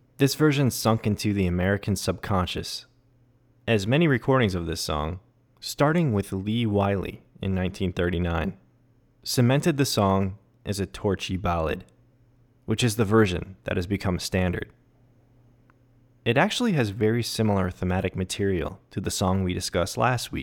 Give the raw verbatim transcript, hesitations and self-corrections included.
This version sunk into the American subconscious, as many recordings of this song, starting with Lee Wiley in nineteen thirty-nine, cemented the song as a torchy ballad, which is the version that has become standard. It actually has very similar thematic material to the song we discussed last week,